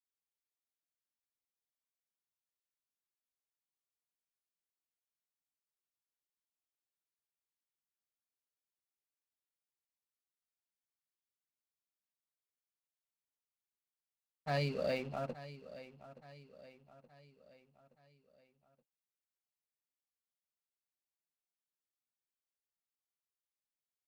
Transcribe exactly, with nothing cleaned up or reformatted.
ايوه ايوه عارف. ايوه ايوه عارف. ايوه ايوه عارف. ايوه ايوه عارف. ايوه ايوه عارف.